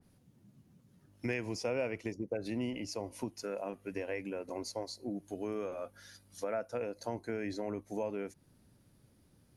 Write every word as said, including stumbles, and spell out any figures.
Mais vous savez, avec les États-Unis, ils s'en foutent un peu des règles, dans le sens où pour eux, euh, voilà, tant qu'ils ont le pouvoir de